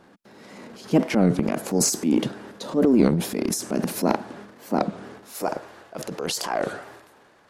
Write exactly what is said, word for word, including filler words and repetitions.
He kept driving at full speed, totally unfazed by the flap, flap, flap of the burst tire.